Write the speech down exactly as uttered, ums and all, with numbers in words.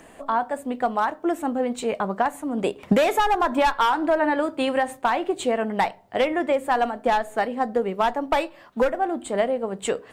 ఆకస్మిక మార్పులు సంభవించే అవకాశం ఉంది. దేశాల మధ్య ఆందోళనలు తీవ్ర స్థాయికి చేరనున్నాయి. రెండు దేశాల మధ్య సరిహద్దు వివాదంపై గొడవలు చెలరేగవచ్చు.